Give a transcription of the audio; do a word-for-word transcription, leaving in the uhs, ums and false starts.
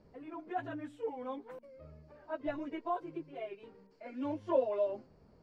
e lì non piace a nessuno. Abbiamo i depositi pieni, e non solo.